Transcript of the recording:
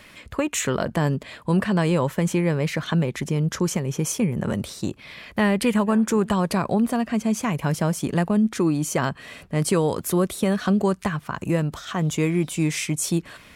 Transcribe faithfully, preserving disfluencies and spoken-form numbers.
推迟了，但我们看到也有分析认为是韩美之间出现了一些信任的问题。那这条关注到这儿，我们再来看一下下一条消息，来关注一下那就昨天韩国大法院判决日据时期